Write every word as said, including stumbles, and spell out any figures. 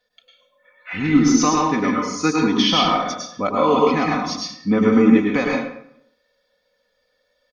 He was something of a sickly child, by all accounts, never made it better.